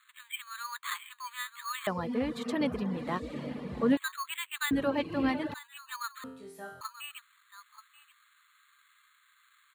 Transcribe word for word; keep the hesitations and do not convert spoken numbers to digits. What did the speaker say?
영화들 추천해드립니다. 오늘도 독일을 기반으로 활동하는